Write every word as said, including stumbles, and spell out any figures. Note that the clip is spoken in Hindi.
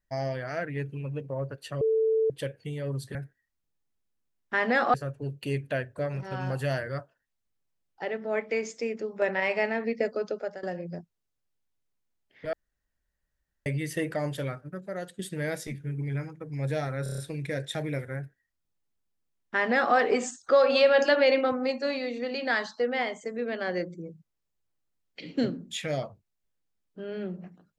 हाँ यार, ये तो मतलब बहुत अच्छा चटनी और उसके है ना। और साथ वो केक टाइप का, मतलब हाँ, मजा आएगा। अरे बहुत टेस्टी, तू बनाएगा ना भी देखो तो पता लगेगा। यार, मैगी से ही काम चलाता था, पर आज कुछ नया सीखने को मिला, मतलब मजा आ रहा है सुन के, अच्छा भी लग रहा है। है ना। और इसको ये मतलब मेरी मम्मी तो यूजुअली नाश्ते में ऐसे भी बना देती है। अच्छा। हम्म।